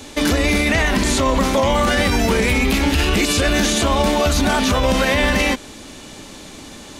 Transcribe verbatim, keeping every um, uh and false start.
Clean and sober for a week. He said his soul was not troubled any.